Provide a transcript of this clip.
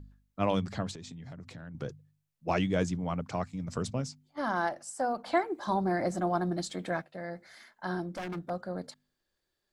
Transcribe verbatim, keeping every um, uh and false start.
not only the conversation you had with Karen, but why you guys even wound up talking in the first place? Yeah, so Karen Palmer is an Awana Ministry Director um, down in Boca Raton.